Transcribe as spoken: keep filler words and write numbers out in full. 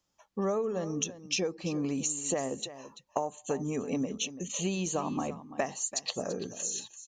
Roland jokingly said of the new image, "These are my best clothes."